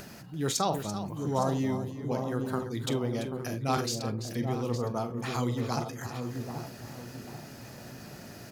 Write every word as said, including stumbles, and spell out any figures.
yourself. Um, who are you? What you're currently doing at, at Nuxt, and maybe a little bit about how you got there.